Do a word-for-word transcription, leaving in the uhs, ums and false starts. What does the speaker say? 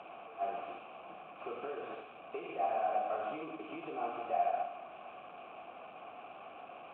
So first, big data are huge, huge amounts of data.